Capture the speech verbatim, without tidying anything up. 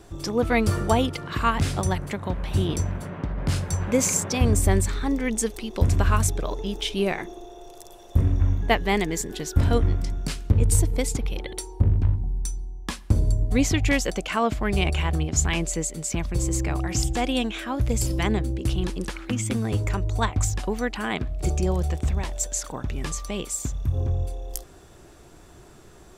delivering white-hot electrical pain. This sting sends hundreds of people to the hospital each year. That venom isn't just potent, it's sophisticated. Researchers at the California Academy of Sciences in San Francisco are studying how this venom became increasingly complex over time to deal with the threats scorpions face.